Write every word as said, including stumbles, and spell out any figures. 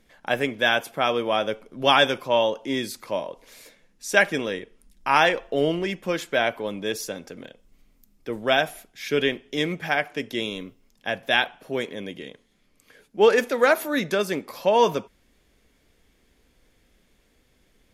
I think that's probably why the why the call is called. Secondly, I only push back on this sentiment. The ref shouldn't impact the game at that point in the game. Well, if the referee doesn't call the